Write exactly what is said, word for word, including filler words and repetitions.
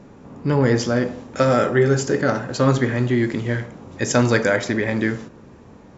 No, it's like uh realistic ah. If someone's behind you, you can hear. It sounds like they're actually behind you.